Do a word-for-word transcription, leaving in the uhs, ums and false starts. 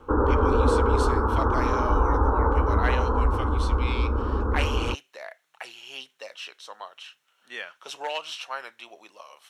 people at U C B saying fuck I O, or, or people at I O going fuck U C B. I hate that. I hate that shit so much. Yeah. Because we're all just trying to do what we love.